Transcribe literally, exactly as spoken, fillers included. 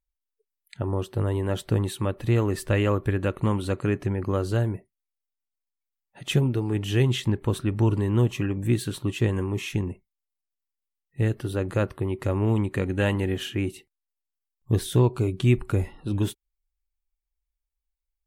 А может, она ни на что не смотрела и стояла перед окном с закрытыми глазами? О чем думают женщины после бурной ночи любви со случайным мужчиной? Эту загадку никому никогда не решить. Высокая, гибкая, с густой